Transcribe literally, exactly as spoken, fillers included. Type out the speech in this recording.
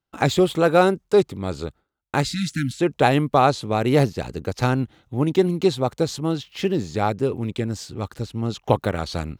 اسہِ اوس لگان تٔتھۍ منٛز اسہِ ٲسۍ تمہِ سۭتۍ ٹایِم پاس واریاہ زیادٕ گژھان وٕنکیٚن کِس وقتس منٛز چھِنہٕ زیادٕ وٕنکیٚنس وقتس منٛز کۄکر آسان۔